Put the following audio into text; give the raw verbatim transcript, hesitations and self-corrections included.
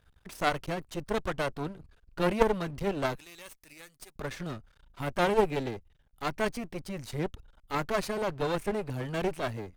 सारख्या चित्रपटातून करिअरमध्ये लागलेल्या स्त्रियांचे प्रश्न हाताळले गेले. आताची तिची झेप आकाशाला गवसणी घालणारीच आहे.